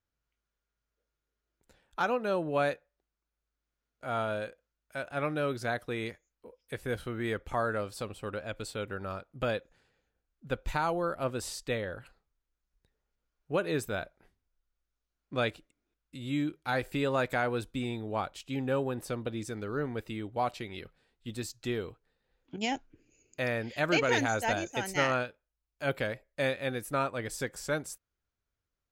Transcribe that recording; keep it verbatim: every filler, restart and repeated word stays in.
I don't know what. Uh, I don't know exactly if this would be a part of some sort of episode or not, but the power of a stare. What is that? Like, you, I feel like I was being watched. You know when somebody's in the room with you watching you. You just do. Yep. And everybody has that. It's that. not okay, and, and it's not like a sixth sense.